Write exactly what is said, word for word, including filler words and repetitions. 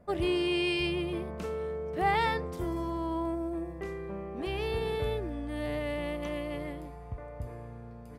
pentru mine.